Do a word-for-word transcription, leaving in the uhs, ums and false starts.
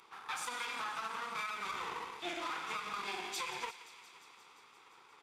असं काही वातावरण तयार होतं की भारतीयांमध्ये